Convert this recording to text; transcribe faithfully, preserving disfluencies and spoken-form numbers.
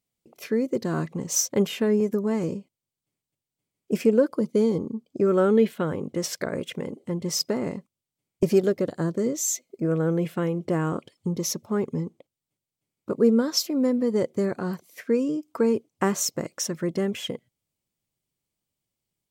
through the darkness and show you the way. If you look within, you will only find discouragement and despair. If you look at others, you will only find doubt and disappointment. But we must remember that there are three great aspects of redemption.